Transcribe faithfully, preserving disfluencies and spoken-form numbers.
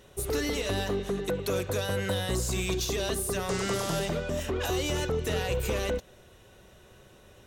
И только она сейчас со мной, а я так хочу.